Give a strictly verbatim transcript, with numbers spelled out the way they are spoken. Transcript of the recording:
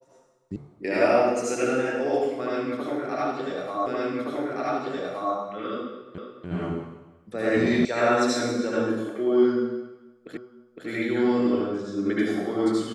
Ja, das ist ja dann halt auch noch mal 'ne komplett andere Erfahrung mal 'ne komplett andere Erfahrung, ne? Ja. Weil Indianer ist ja mit dieser Metropol Re Region oder diese Metropolen